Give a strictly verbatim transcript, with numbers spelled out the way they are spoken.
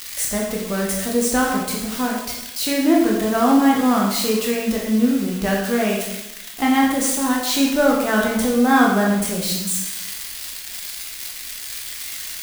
Expected words cut his daughter to the heart. She remembered that all night long she had dreamed of a newly dug grave, and at this thought she broke out into loud lamentations.